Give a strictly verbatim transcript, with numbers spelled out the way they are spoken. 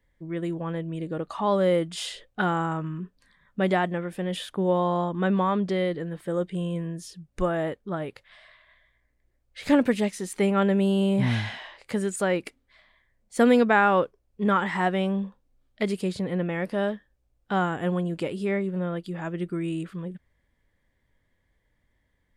really wanted me to go to college. Um, my dad never finished school. My mom did in the Philippines, but like she kind of projects this thing onto me because it's like something about not having education in America. Uh, and when you get here, even though like you have a degree from like